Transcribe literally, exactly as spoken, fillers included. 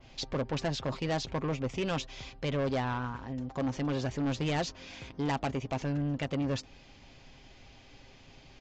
propuestas escogidas por los vecinos, pero ya conocemos desde hace unos días la participación que ha tenido